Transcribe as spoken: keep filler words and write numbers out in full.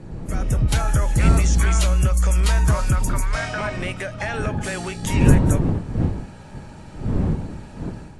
In these streets on the commando, my nigga Ella play with key like the